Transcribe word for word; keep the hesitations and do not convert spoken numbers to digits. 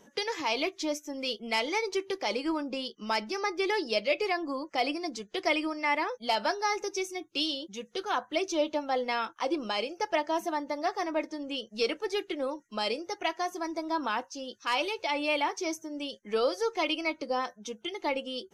జుట్టును హైలైట్ చేస్తుంది. నల్లని జుట్టు కలిగి ఉండి మధ్య మధ్యలో ఎర్రటి రంగు కలిగిన జుట్టు కలిగి ఉన్నారా? లవంగాలతో చేసిన టీ జుట్టుకు అప్లై చేయటం వలన అది మరింత ప్రకాశవంతంగా కనబడుతుంది. ఎరుపు జుట్టును మరింత ప్రకాశవంతంగా మార్చి హైలైట్ అయ్యేలా చేస్తుంది. రోజు కడిగినట్టుగా జుట్టును కడిగి